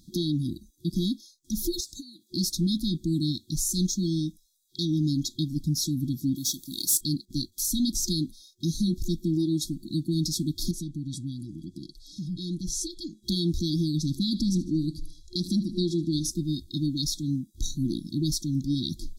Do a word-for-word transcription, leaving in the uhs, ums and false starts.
game here, okay? The first part is to make Alberta a central element of the Conservative leadership race, and to some extent, I hope that the Liberals are going to sort of kiss Alberta's ring a little bit. Mm-hmm. And the second gameplay here is if that doesn't work, I think that there's a risk of a, of a Western party, a Western bloc,